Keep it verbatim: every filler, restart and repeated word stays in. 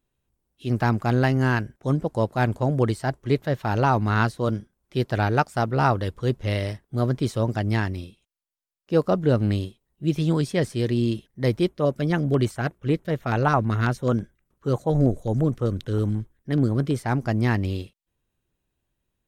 อิงตามการรายงานผลประกอบการของบริษัทผลิตไฟฟ้าลาวมหาชนที่ตลาดหลักทรัพย์ลาวได้เผยแพร่เมื่อวันที่สองกันยายนนี้เกี่ยวกับเรื่องนี้วิทยุเอเชียเสรีได้ติดต่อไปยังบริษัทผลิตไฟฟ้าลาวมหาชนเพื่อขอรู้ข้อมูลเพิ่มเติมในมื้อวันที่สามกันยายนนี้